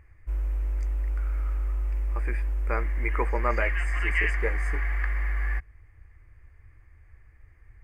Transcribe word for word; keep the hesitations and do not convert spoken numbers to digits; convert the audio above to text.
Hafiften mikrofondan belki size ses gelsin.